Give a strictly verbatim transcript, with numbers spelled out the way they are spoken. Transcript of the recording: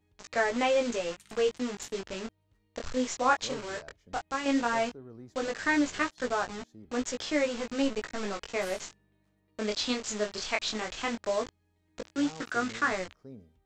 guard night and day, waking and sleeping, the police watch and work, but by and by, when the crime is half forgotten, when security has made the criminal careless, when the chances of detection are tenfold, the police have grown tired.